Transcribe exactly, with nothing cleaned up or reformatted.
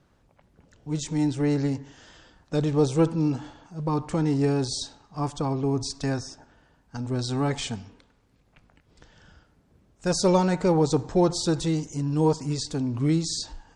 which means really that it was written about twenty years after our Lord's death and resurrection. Thessalonica was a port city in northeastern Greece